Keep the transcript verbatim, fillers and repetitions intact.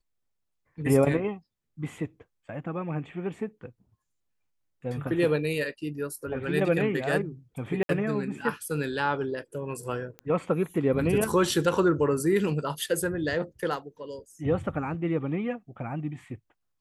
بس كام؟ اليابانيه بالسته، ساعتها بقى ما كانش في غير سته. كان كان في كان في اليابانية أكيد يا اسطى، كان في اليابانية دي كان اليابانيه، ايوه بجد كان في بجد اليابانيه من وبالسته. أحسن اللعب اللي لعبتها وأنا صغير. يا اسطى جبت كنت اليابانيه. تخش تاخد البرازيل وما تعرفش أسامي اللعيبة وتلعب وخلاص. يا اسطى كان عندي اليابانيه وكان عندي بالسته.